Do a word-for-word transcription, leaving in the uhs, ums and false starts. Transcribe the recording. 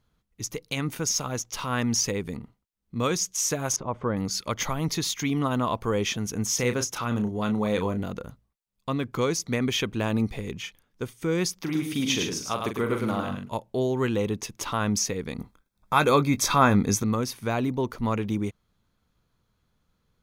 is to emphasize time saving. Most SaaS offerings are trying to streamline our operations and save us time in one way or another. On the Ghost membership landing page, the first three features out the grid of nine are all related to time saving. I'd argue time is the most valuable commodity we have.